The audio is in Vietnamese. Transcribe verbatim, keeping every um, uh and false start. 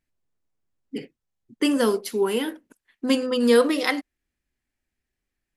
Tinh dầu chuối á. Mình mình nhớ mình ăn